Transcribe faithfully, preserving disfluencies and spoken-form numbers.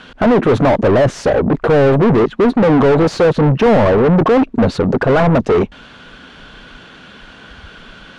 And it was not the less so because with it was mingled a certain joy in the greatness of the calamity.